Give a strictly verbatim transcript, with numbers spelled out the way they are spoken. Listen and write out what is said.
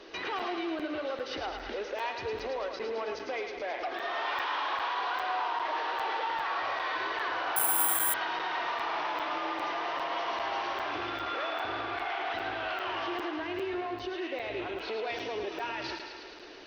calling you in the middle of the show. It's actually Torch. He wants his face back. She has a ninety-year-old sugar daddy. She waiting for him to die.